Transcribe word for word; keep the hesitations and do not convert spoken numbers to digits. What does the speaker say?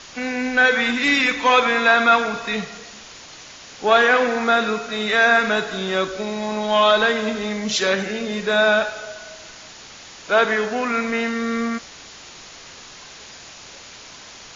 به قبل موته ويوم القيامة يكون عليهم شهيدا فبظلم